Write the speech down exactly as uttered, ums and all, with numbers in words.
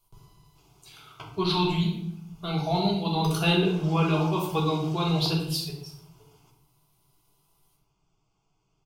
Aujourd'hui, un grand nombre d'entre elles voient leur offre d'emploi non satisfaite.